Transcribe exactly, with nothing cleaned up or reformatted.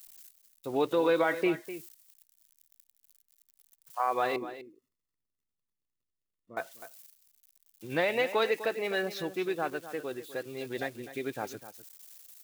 तो वो तो हो गई बाटी। हाँ भाई। नहीं नहीं कोई दिक्कत नहीं, मैं सूखी भी खा सकते, कोई दिक्कत नहीं, बिना घी के भी खा सकते।